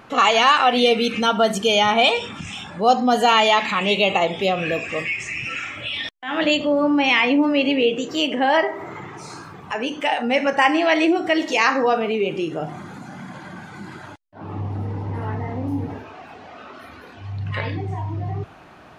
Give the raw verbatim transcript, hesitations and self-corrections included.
खाया और ये भी इतना बच गया है। बहुत मज़ा आया खाने के टाइम पे हम लोग को। अस्सलाम वालेकुम, मैं आई हूँ मेरी बेटी के घर। अभी क, मैं बताने वाली हूँ कल क्या हुआ मेरी बेटी को।